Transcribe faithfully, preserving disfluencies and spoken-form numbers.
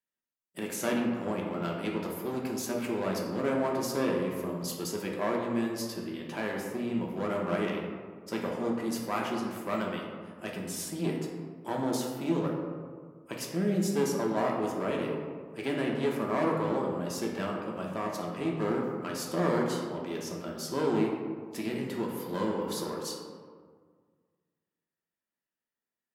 An exciting point when I'm able to fully conceptualize what I want to say, from specific arguments to the entire theme of what I'm writing. It's like the whole piece flashes in front of me. I can see it, almost feel it. I experience this a lot with writing. I get an idea for an article, and when I sit down and put my thoughts on paper, I start, albeit sometimes slowly, to get into a flow of sorts.